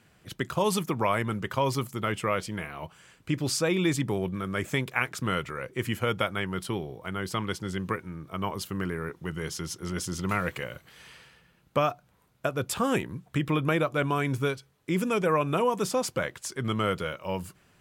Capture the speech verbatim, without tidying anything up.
It's because of the rhyme and because of the notoriety now. People say Lizzie Borden and they think axe murderer, if you've heard that name at all. I know some listeners in Britain are not as familiar with this as, as listeners in America. But at the time, people had made up their mind that even though there are no other suspects in the murder of